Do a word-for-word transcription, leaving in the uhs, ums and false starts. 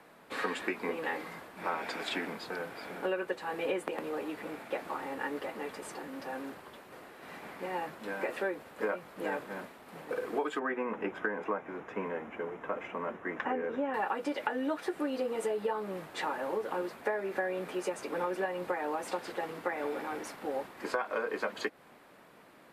from speaking you know, uh, to the students. Uh, so. A lot of the time it is the only way you can get by and, and get noticed and um, yeah, yeah, get through. Yeah, yeah. yeah. yeah. Uh, what was your reading experience like as a teenager? We touched on that briefly. Um, yeah, I did a lot of reading as a young child. I was very, very enthusiastic when I was learning Braille. I started learning Braille when I was four. Is that uh, is that particular?